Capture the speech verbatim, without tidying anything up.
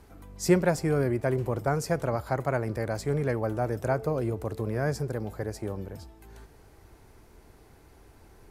Siempre ha sido de vital importancia trabajar para la integración y la igualdad de trato y oportunidades entre mujeres y hombres.